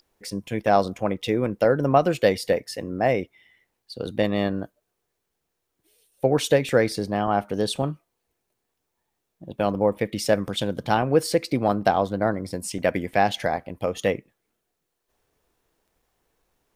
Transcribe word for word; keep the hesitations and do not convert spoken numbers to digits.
in two thousand twenty-two and third in the Mother's Day Stakes in May. So it's been in four stakes races now after this one. It's been on the board fifty-seven percent of the time with sixty-one thousand earnings in C W Fast Track and Post eight.